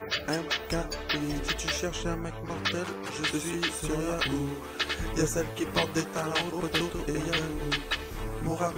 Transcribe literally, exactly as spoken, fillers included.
M K I, si tu cherches un mec mortel, je suis sur la roue. Y'a celle qui porte des talents au poteau et y'a nous. Mon rap